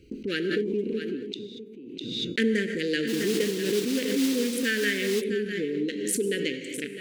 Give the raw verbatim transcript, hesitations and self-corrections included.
Quale andate all'autovia numero due in sala Elton Hall sulla destra.